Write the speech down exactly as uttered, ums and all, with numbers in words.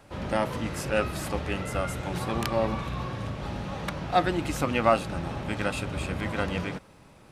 T A F X F sto pięć zasponsorował, a wyniki są nieważne, no. Wygra się, to się wygra, nie wygra.